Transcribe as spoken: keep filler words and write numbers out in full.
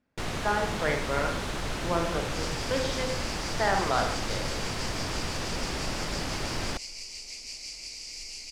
Skyscraper was a suspicious stem monster.